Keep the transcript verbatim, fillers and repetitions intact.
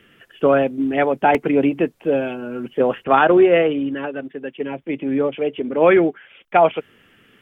što je, evo, taj prioritet se ostvaruje i nadam se da će nastaviti u još većem broju. Kao što